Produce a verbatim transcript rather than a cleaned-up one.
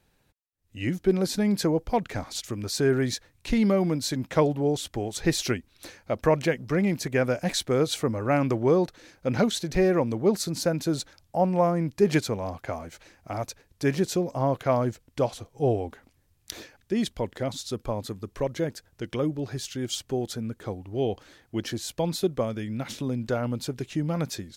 You've been listening to a podcast from the series Key Moments in Cold War Sports History, a project bringing together experts from around the world and hosted here on the Wilson Centre's online digital archive at digital archive dot org. These podcasts are part of the project The Global History of Sport in the Cold War, which is sponsored by the National Endowment of the Humanities.